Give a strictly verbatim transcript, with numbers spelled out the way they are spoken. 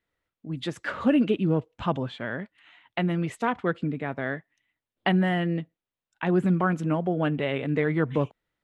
we just couldn't get you a publisher. And then we stopped working together. And then I was in Barnes and Noble one day and there your book